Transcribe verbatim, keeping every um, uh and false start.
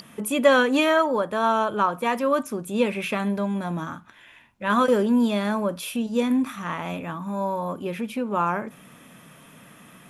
我记得，因为我的老家就我祖籍也是山东的嘛，然后有一年我去烟台，然后也是去玩儿，